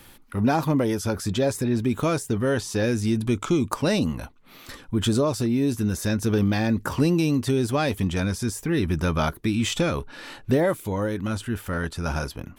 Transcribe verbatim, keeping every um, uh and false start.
Rav Nachman bar Yitzchak suggested it is because the verse says yidbeku, cling, which is also used in the sense of a man clinging to his wife in Genesis three, v'davak be'ishto. Therefore, it must refer to the husband.